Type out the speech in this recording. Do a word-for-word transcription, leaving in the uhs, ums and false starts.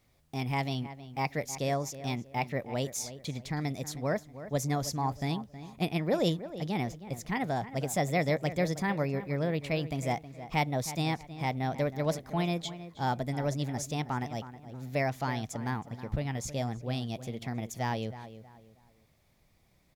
and having accurate scales and accurate weights to determine its worth was no small thing. And, and really, again, it was, it's kind of a, like it says there, there like there's a time where you're, you're literally trading things that had no stamp, had no, there, there wasn't coinage, uh, but then there wasn't even a stamp on it, like verifying its amount. Like you're putting on a scale and weighing it to determine its value.